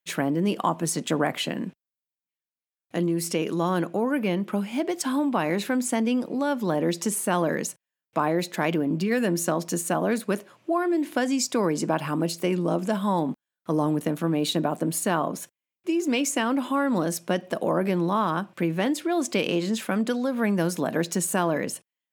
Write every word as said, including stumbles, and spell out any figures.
trend in the opposite direction. A new state law in Oregon prohibits homebuyers from sending love letters to sellers. Buyers try to endear themselves to sellers with warm and fuzzy stories about how much they love the home, along with information about themselves. These may sound harmless, but the Oregon law prevents real estate agents from delivering those letters to sellers.